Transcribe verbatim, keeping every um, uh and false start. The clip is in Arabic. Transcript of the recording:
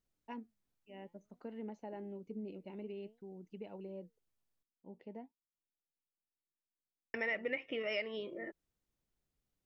انك تستقري مثلا وتبني وتعملي بيت وتجيبي اولاد وكده. لما بنحكي يعني